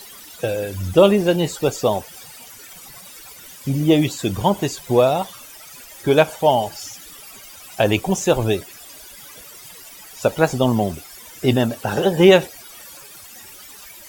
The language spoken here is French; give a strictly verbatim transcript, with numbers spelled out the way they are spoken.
Euh, dans les années soixante, il y a eu ce grand espoir que la France allait conserver sa place dans le monde et même ré